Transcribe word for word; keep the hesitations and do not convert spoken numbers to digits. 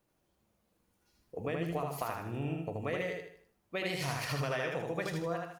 ผมไม่มีความฝันผมไม่ได้ไม่ได้อยากทำอะไรแล้วผมก็ไม่ชัวร์